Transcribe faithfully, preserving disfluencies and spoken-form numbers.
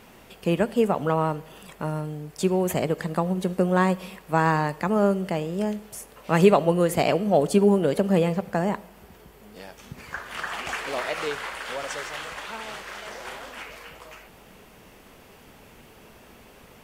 Kỳ rất hy vọng là uh, Chibu sẽ được thành công hơn trong tương lai, và cảm ơn cái và hy vọng mọi người sẽ ủng hộ Chibu hơn nữa trong thời gian sắp tới ạ. Yeah. Hello, Eddie. You want to say something?